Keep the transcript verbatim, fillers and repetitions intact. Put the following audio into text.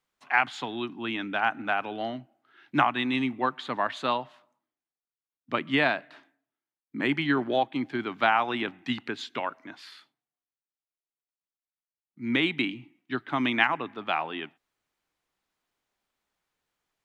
absolutely in that and that alone, not in any works of ourself. But yet, maybe you're walking through the valley of deepest darkness. Maybe you're coming out of the valley of